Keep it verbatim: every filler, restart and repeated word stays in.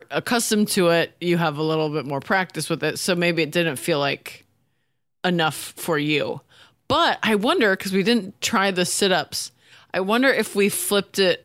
accustomed to it, you have a little bit more practice with it. So maybe it didn't feel like enough for you. But I wonder, because we didn't try the sit-ups, I wonder if we flipped it